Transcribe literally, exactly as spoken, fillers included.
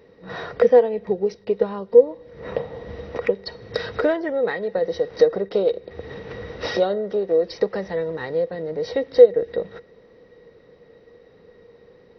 그 사람이 보고 싶기도 하고 그렇죠. 그런 질문 많이 받으셨죠. 그렇게 연기로 지독한 사랑을 많이 해봤는데 실제로도